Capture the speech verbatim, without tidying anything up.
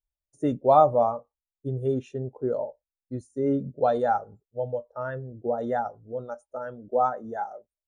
say guava in Haitian Creole. You say guayave. One more time, guayave. One last time, guayave.